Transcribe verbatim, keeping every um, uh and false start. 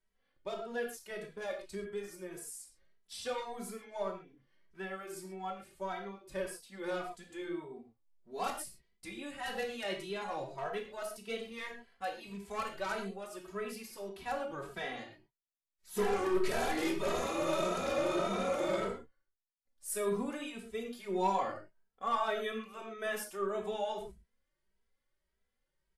But let's get back to business. Chosen One, there is one final test you have to do. What? Do you have any idea how hard it was to get here? I even fought a guy who was a crazy Soul Calibur fan. Soul Calibur! So who do you think you are? I am the master of all...